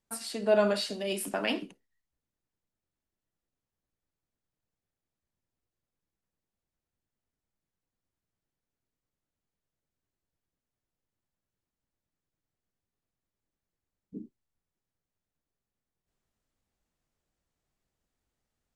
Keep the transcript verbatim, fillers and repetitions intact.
assistir dorama chinês também?